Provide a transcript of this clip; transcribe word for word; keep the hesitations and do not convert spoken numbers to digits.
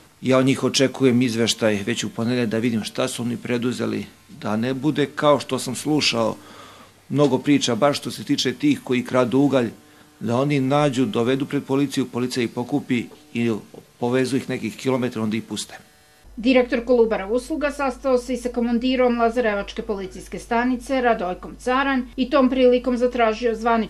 Ja od njih očekujem izveštaj već u ponedeljak da vidim šta su oni preduzeli, da ne bude kao što sam slušao mnogo priča, baš što se tiče tih koji kradu ugalj, da oni nađu, dovedu pred policiju, policija ih pokupi i povezu ih nekih kilometra, onda ih puste. Direktor Kolubara usluga sastao se i sa komandirom Lazarevačke policijske stanice Radojkom Caran i tom prilikom zatražio zvaničan